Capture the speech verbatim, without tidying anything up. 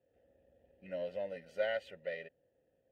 you know, is only exacerbated